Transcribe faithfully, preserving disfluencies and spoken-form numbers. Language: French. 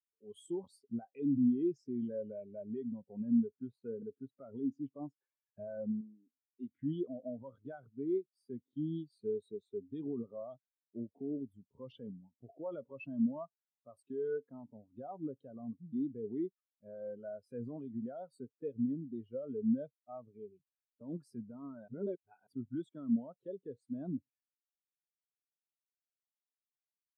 aux sources, la N B A, c'est la, la, la ligue dont on aime le plus, le plus parler ici, je pense. Euh, et puis, on, on va regarder ce qui se, se, se déroulera au cours du prochain mois. Pourquoi le prochain mois? Parce que quand on regarde le calendrier, ben oui, euh, la saison régulière se termine déjà le neuf avril. Donc, c'est dans un peu plus qu'un mois, quelques semaines.